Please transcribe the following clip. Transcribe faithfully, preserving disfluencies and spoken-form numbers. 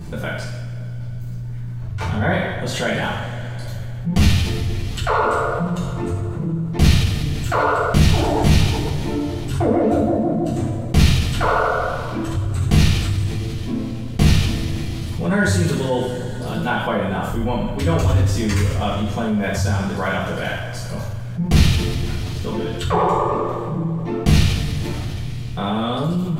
effects. All right, let's try it now. one hundred seems a little uh, not quite enough. We want we don't want it to uh, be playing that sound right off the bat. So still good. Um,